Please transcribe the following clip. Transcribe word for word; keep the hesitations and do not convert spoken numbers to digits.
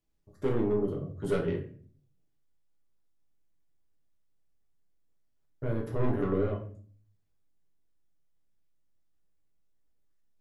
그대로 있는 거죠. 그 자리에. 아니, 저는 별로예요.